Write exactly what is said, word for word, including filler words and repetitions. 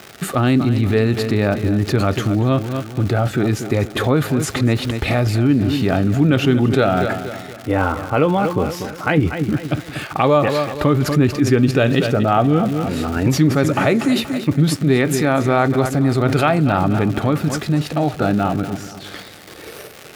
ein in die Welt der Literatur und dafür ist der Teufelsknecht persönlich hier. Einen wunderschönen guten Tag. Ja, hallo Markus. Hi. Aber ja. Teufelsknecht ist ja nicht dein echter Name. Nein. Beziehungsweise eigentlich müssten wir jetzt ja sagen, du hast dann ja sogar drei Namen, wenn Teufelsknecht auch dein Name ist.